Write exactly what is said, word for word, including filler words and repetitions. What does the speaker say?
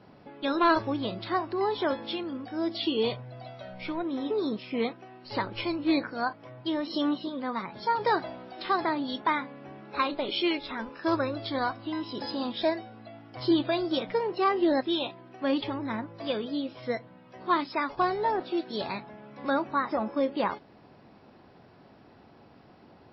由大福演唱多首知名歌曲，如你你群、小春日和、有星星的晚上等。唱到一半，台北市长柯文哲惊喜现身，气氛也更加热烈。围城南有意思，画下欢乐句点。文化总会表